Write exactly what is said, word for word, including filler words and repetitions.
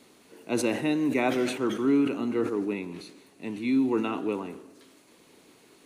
as a hen gathers her brood under her wings, and you were not willing.